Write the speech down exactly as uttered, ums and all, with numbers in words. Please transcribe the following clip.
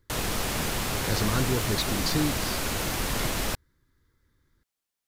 Altså meget mere fleksibilitet.